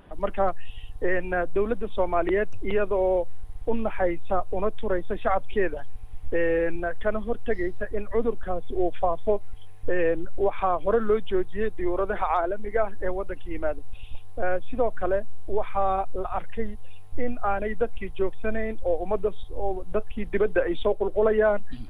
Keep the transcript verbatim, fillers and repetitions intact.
marka in dawladda Soomaaliyeed iyadoo u naxaysa una turaysa shacabkeeda in kana hortagaysa in cudurkaasi uu faafo in waxa hore loo joojiyay diyaaradaha caalamiga ah ee waddanka yimaada sidoo kale waxa la arkay in aanay dadkii joogsanayn oo ummadda dadkii dibadda ay soo qulqulayaan